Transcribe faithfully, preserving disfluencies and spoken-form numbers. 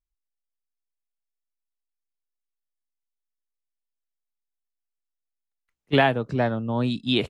Claro, claro, ¿no? Y, y es